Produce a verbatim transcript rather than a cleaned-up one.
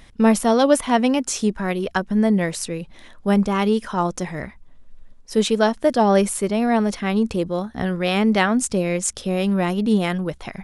Marcella was having a tea party up in the nursery when Daddy called to her. So she left the dollies sitting around the tiny table and ran downstairs carrying Raggedy Ann with her.